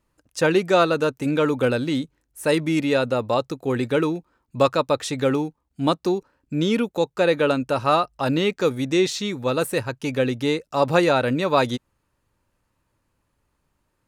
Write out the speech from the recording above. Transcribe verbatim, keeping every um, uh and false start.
ಚಳಿಗಾಲದ ತಿಂಗಳುಗಳಲ್ಲಿ, ಸೈಬೀರಿಯಾದ ಬಾತುಕೋಳಿಗಳು, ಬಕಪಕ್ಷಿಗಳು ಮತ್ತು ನೀರುಕೊಕ್ಕರೆಗಳಂತಹ ಅನೇಕ ವಿದೇಶಿ ವಲಸೆ ಹಕ್ಕಿಗಳಿಗೆ ಅಭಯಾರಣ್ಯವಾಗಿ